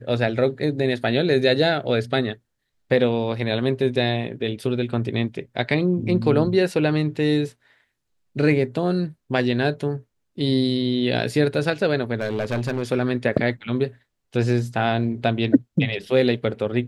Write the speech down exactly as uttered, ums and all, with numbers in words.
O sea, el rock en español es de allá o de España, pero generalmente es de- del sur del continente. Acá en, en Mm, Colombia solamente es reggaetón, vallenato y ah, cierta salsa. Bueno, pero la salsa no es solamente acá de Colombia, entonces están también Venezuela y Puerto Rico.